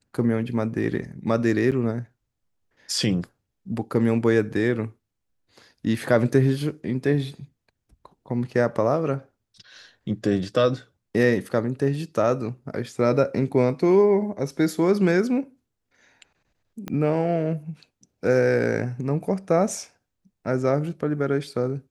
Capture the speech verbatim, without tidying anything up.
caminhão de madeira, madeireiro, né? Sim. Bo- Caminhão boiadeiro. E ficava interregi... inter... Como que é a palavra? Interditado? É, e ficava interditado a estrada enquanto as pessoas mesmo não, é, não cortassem as árvores para liberar a estrada.